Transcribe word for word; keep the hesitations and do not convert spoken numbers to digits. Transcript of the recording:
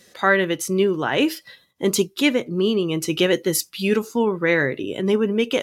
part of its new life and to give it meaning and to give it this beautiful rarity. And they would make it